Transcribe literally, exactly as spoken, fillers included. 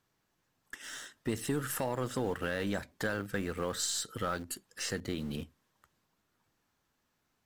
Beth yw'r ffordd orau i atal feirws rhag lledaenu?